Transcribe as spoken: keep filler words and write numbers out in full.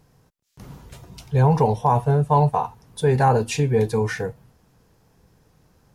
两种划分方法最大的区别就是